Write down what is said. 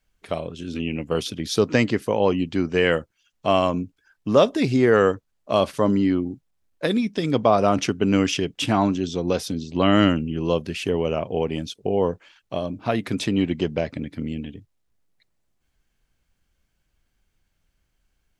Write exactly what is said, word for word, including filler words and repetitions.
colleges and universities. So thank you for all you do there. Um, love to hear uh, from you anything about entrepreneurship, challenges or lessons learned you love to share with our audience, or um, how you continue to give back in the community.